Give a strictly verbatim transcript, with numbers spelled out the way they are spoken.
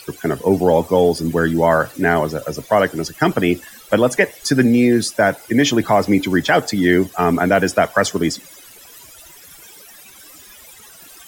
kind of overall goals and where you are now as a, as a product and as a company. But let's get to the news that initially caused me to reach out to you, um, and that is that press release.